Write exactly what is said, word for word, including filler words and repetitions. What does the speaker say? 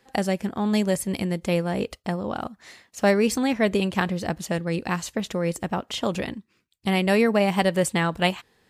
as I can only listen in the daylight, lol. So I recently heard the Encounters episode where you asked for stories about children. And I know you're way ahead of this now, but I